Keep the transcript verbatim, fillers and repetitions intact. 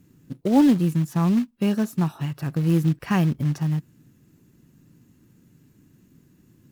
Ohne diesen Song wäre es noch härter gewesen. Kein Internet.